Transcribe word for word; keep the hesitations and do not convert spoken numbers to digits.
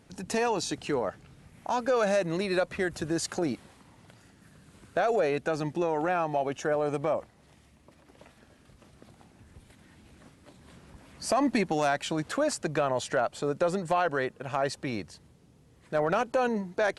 but the tail is secure. I'll go ahead and lead it up here to this cleat. That way it doesn't blow around while we trailer the boat. Some people actually twist the gunnel strap so that it doesn't vibrate at high speeds. Now we're not done back